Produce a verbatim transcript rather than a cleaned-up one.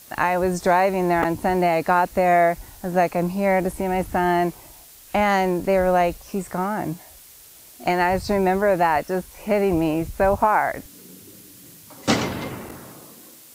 I was driving there on Sunday. I got there. I was like, I'm here to see my son. And they were like, he's gone. And I just remember that just hitting me so hard.